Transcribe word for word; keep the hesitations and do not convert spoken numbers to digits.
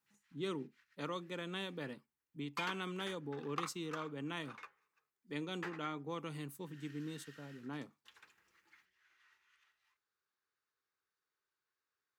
yeru e roggere nayo ɓere ɓi tanam nayo bo o resi rewɓe nayo ɓe ganduɗa goto hen fof jibini sukaɓe nayo.